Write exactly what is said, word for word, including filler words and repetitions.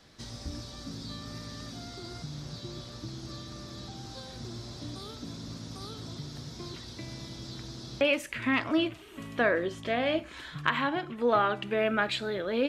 It is currently Thursday. I haven't vlogged very much lately